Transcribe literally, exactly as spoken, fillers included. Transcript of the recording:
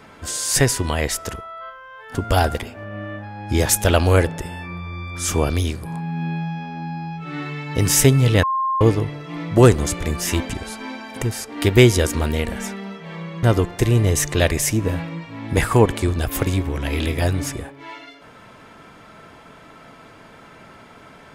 sé su maestro, tu padre, y hasta la muerte, su amigo. Enséñale a todo buenos principios, que bellas maneras, una doctrina esclarecida, mejor que una frívola elegancia.